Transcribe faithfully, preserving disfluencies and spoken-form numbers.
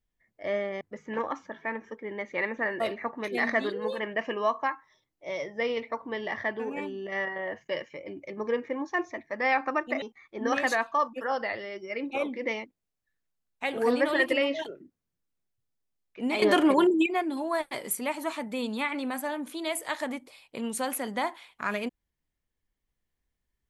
آه، بس ان هو اثر فعلا في فكر الناس. يعني مثلا طيب الحكم اللي اخده خليني المجرم ده في الواقع آه، زي الحكم اللي اخده تمام. ال- آه، في في المجرم في المسلسل، فده يعتبر تمام تأنيب ان هو اخد ماشي. عقاب رادع لجريمته او حلو. كده يعني. حلو خليني اقول ومثلا لك ان تلاقي هو شو... ايوه نقدر نقول كمل. من هنا ان هو سلاح ذو حدين. يعني مثلا في ناس اخذت المسلسل ده على